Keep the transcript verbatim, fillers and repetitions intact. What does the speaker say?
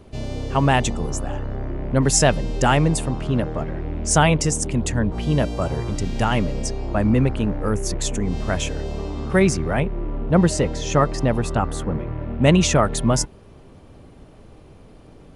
How magical is that? Number seven, diamonds from peanut butter. Scientists can turn peanut butter into diamonds by mimicking Earth's extreme pressure. Crazy, right? Number six, sharks never stop swimming. Many sharks must